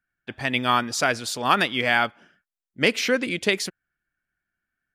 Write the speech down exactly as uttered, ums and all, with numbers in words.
depending on the size of salon that you have, make sure that you take some